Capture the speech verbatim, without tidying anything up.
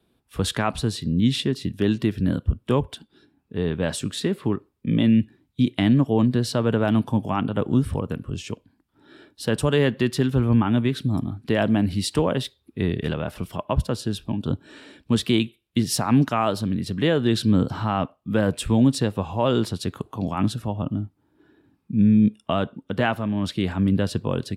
få skabt sig sin niche, sit veldefinerede produkt, øh, være succesfuld, men i anden runde, så vil der være nogle konkurrenter, der udfordrer den position. Så jeg tror, det her det er tilfælde for mange af virksomhederne. Det er, at man historisk, øh, eller i hvert fald fra opstartstidspunktet, måske ikke i samme grad som en etableret virksomhed, har været tvunget til at forholde sig til konkurrenceforholdene. Mm, og, og derfor man måske har mindre tilbøjeligt til